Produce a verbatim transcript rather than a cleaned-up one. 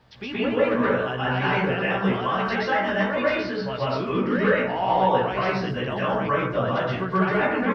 Speedway River, a night of family fun, excitement, and races, plus food to drink, all at prices that don't break the budget for driving.